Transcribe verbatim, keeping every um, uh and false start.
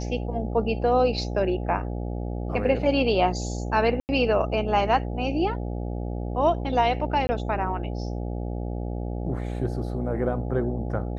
así como un poquito histórica. ¿Qué A ver. preferirías? ¿Haber vivido en la Edad Media o en la época de los faraones? Uf, eso es una gran pregunta.